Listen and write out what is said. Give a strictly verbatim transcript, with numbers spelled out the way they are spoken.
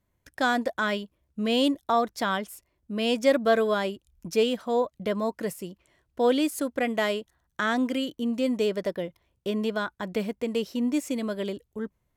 ചന്ദ് കാന്ത് ആയി main our Charles, major ബറുവായി ജയ് ഹോ democracy, police സൂപ്രണ്ടായി angry Indian ദേവതകൾ എന്നിവ അദ്ദേഹത്തിന്റെ ഹിന്ദി സിനിമകളിൽ ഉൾപ്പെടുന്നു.